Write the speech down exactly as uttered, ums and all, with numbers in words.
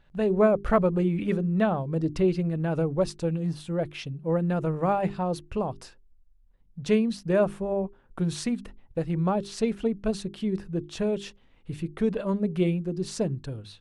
They were probably even now meditating another Western insurrection or another Rye House plot. James therefore conceived that he might safely persecute the Church if he could only gain the dissenters.